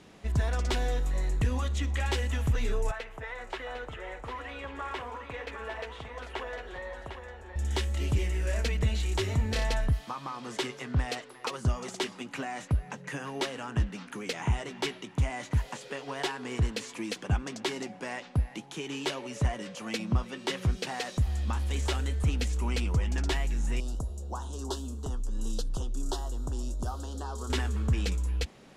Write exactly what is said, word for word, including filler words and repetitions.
That I'm living. Do what you gotta do for your wife and children. Who to your mama who gave you life, she was willing to give you everything she didn't have. My mom was getting mad, I was always skipping class. I couldn't wait on a degree, I had to get the cash. I spent what I made in the streets, but I'ma get it back. The kitty always had a dream of a different path. My face on the T V screen or in the magazine. Why hate when you didn't believe? Can't be mad at me, y'all may not remember me.